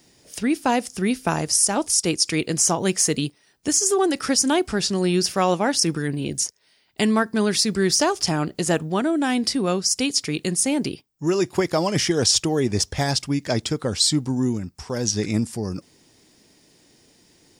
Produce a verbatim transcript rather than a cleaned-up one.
thirty-five thirty-five South State Street in Salt Lake City. This is the one that Chris and I personally use for all of our Subaru needs. And Mark Miller Subaru Southtown is at one oh nine twenty State Street in Sandy. Really quick, I want to share a story. This past week, I took our Subaru Impreza in for an